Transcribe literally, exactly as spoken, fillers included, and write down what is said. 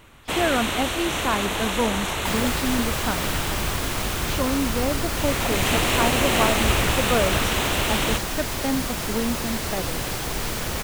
Here on every side are bones blinking in the sun, showing where the poachers had tied the bodies of the birds as they stripped them of wings and feathers.